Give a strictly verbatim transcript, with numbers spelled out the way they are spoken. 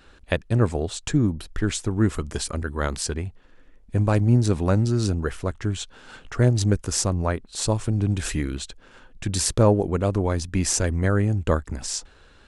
At intervals, tubes pierce the roof of this underground city, and by means of lenses and reflectors transmit the sunlight, softened and diffused, to dispel what would otherwise be Cimmerian darkness.